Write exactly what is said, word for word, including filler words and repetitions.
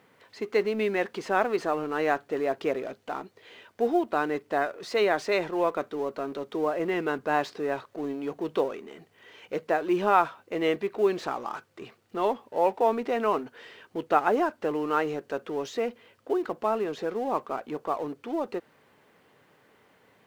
Sitten nimimerkki Sarvisalon ajattelija kirjoittaa. Puhutaan, että se ja se ruokatuotanto tuo enemmän päästöjä kuin joku toinen. Että liha enempi kuin salaatti. No, olkoon miten on. Mutta ajatteluun aihetta tuo se, kuinka paljon se ruoka, joka on tuotettu,